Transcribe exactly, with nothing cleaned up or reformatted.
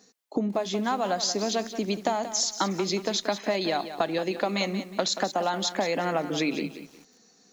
Compaginava les seves activitats amb visites que feia, periòdicament, als catalans que eren a l'exili.